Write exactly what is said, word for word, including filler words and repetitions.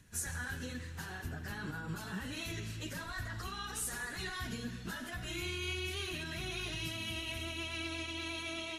sa akin at baka mamahalin. Ikaw at ako sana'y laging magkapiling.